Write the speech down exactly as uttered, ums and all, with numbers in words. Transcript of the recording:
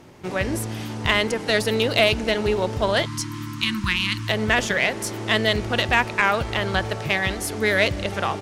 penguins, and if there's a new egg, then we will pull it and weigh it and measure it, and then put it back out and let the parents rear it if at all